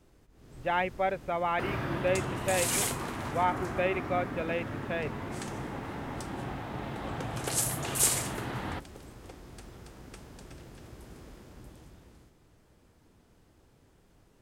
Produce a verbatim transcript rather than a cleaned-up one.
जाहिपर सवारी कूदैत छथि वा उतरि कऽ चलैत छथि।